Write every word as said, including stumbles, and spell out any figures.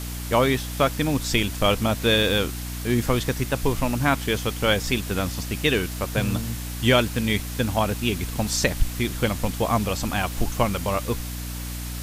Jag har ju sagt emot silt förut, men att eh, ifall vi ska titta på från de här tre så tror jag silt är den som sticker ut. För att den mm. gör lite nytt, den har ett eget koncept till skillnad från två andra som är fortfarande bara upp